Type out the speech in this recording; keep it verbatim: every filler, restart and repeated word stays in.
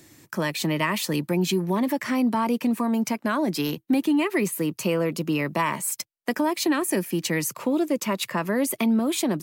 Collection at Ashley brings you one-of-a-kind body-conforming technology, making every sleep tailored to be your best. The collection also features cool-to-the-touch covers and motion